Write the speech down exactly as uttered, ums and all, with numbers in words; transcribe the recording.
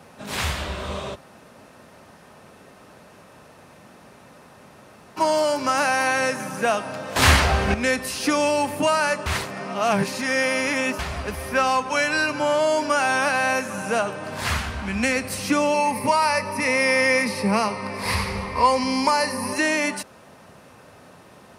ممزق نتشوفك غشيش الثوب الممزق من تشوفه تشهق أم الزج